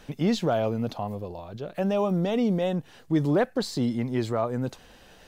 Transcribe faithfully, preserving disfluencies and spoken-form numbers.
Israel in the time of Elijah, and there were many men with leprosy in Israel in the time.